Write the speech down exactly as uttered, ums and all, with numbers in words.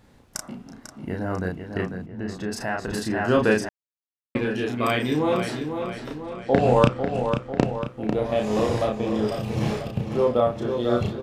You know that, you know, that, that this just happens to your drill bits. Either just buy new ones, or or or you go ahead and load them up in your drill doctor here.